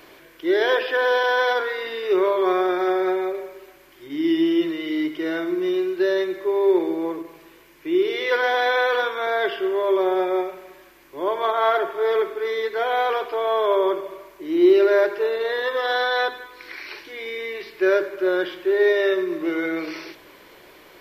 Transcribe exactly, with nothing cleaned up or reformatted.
testémből.